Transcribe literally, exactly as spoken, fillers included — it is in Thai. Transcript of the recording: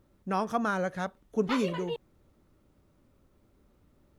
น้องเข้ามาแล้วครับคุณผู้หญิงดู